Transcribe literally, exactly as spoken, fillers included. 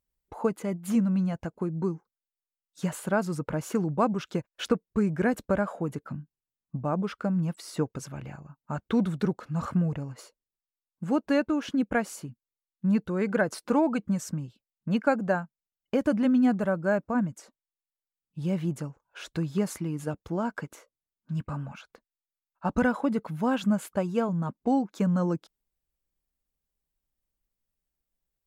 Хоть один у меня такой был. Я сразу запросил у бабушки, чтобы поиграть пароходиком. Бабушка мне все позволяла, а тут вдруг нахмурилась. Вот это уж не проси. Не то играть, трогать не смей. Никогда. Это для меня дорогая память. Я видел, что если и заплакать, не поможет. А пароходик важно стоял на полке на лаке.